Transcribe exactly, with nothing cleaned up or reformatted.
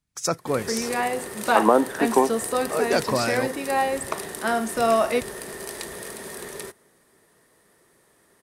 קצת כועס. For you guys, but I'm still so excited to share with you guys. Um, so if